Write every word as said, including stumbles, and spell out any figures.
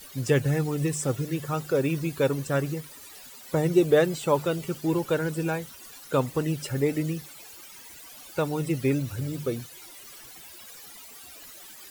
जॾहिं मुंहिंजे सभिनी खां क़रीबी कर्मचारीअ पंहिंजे ॿियनि शौक़नि खे पूरो करण जे लाइ कंपनी छॾे ॾिनी, त मुंहिंजी दिलि भॼी पई।